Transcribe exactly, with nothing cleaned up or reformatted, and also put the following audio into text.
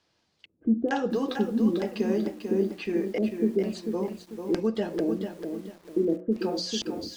Plus tard, d'autres lignes d'accueil telles que Hessenbach et Rotterdam et la fréquence